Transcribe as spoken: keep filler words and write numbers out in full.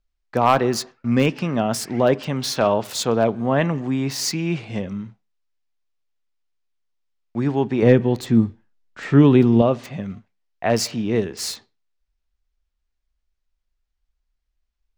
God is making us like himself so that when we see him, we will be able to truly love him as he is.